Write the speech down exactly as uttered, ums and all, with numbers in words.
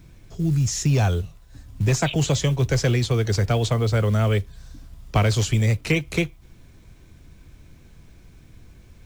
judicial de esa acusación que usted se le hizo de que se estaba usando esa aeronave para esos fines? ¿Qué, qué